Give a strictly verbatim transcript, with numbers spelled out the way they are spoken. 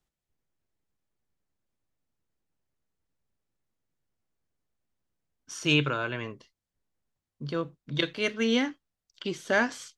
Sí, probablemente. Yo, yo querría quizás